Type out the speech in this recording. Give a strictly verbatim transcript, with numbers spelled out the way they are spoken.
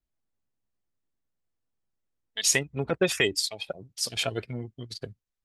Mas sem nunca ter feito, só achava, só achava que não ia acontecer.